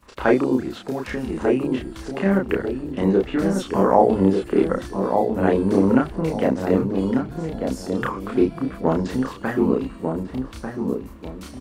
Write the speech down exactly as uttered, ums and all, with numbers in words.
title, his fortune, his age, his character, and his appearance are all in his favor. And I know nothing against him. Nothing against him. Dark fate runs his family. Runs his family.